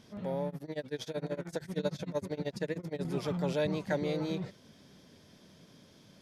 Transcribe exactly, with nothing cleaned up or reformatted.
bo w Niedysze no, co chwilę trzeba zmieniać rytm, jest dużo korzeni, kamieni.